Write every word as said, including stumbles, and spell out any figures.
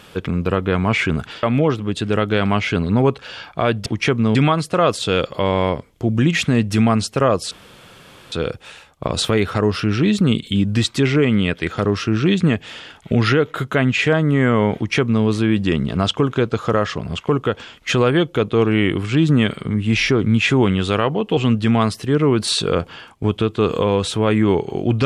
дорогая машина. А может быть и дорогая машина. Но вот учебная демонстрация, публичная демонстрация своей хорошей жизни и достижение этой хорошей жизни уже к окончанию учебного заведения. Насколько это хорошо, насколько человек, который в жизни еще ничего не заработал, должен демонстрировать вот это свое удовольствие.